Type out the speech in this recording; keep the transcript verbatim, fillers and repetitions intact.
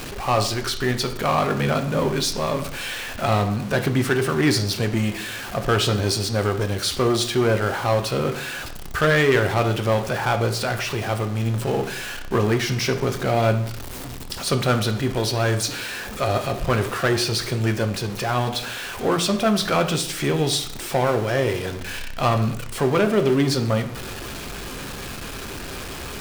positive experience of God or may not know his love. Um, that could be for different reasons. Maybe a person has, has never been exposed to it, or how to pray, or how to develop the habits to actually have a meaningful relationship with God. Sometimes in people's lives, uh, a point of crisis can lead them to doubt, or sometimes God just feels far away. And um, for whatever the reason might